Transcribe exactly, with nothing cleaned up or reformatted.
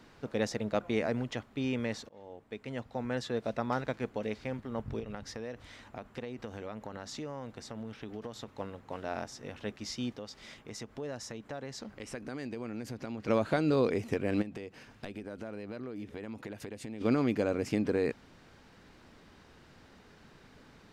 Yo quería hacer hincapié, hay muchas pymes o pequeños comercios de Catamarca que, por ejemplo, no pudieron acceder a créditos del Banco Nación, que son muy rigurosos con, con los eh, requisitos. Eh, ¿Se puede aceitar eso? Exactamente, bueno, en eso estamos trabajando, este, realmente hay que tratar de verlo y esperamos que la Federación Económica, la reciente